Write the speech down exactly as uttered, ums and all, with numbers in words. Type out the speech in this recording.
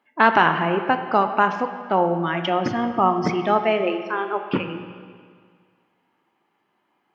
阿爸喺北角百福道買咗三磅士多啤梨返屋企